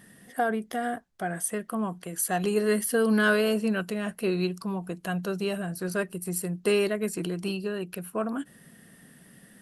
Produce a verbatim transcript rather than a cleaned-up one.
Ahorita para hacer como que salir de esto de una vez y no tengas que vivir como que tantos días ansiosa que si se entera, que si le digo de qué forma.